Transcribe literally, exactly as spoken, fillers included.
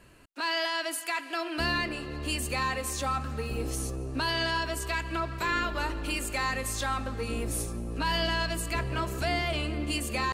My lover's got no money, he's got his strong beliefs. My lover's got no power, he's got his strong beliefs. My lover's got no fame, he's got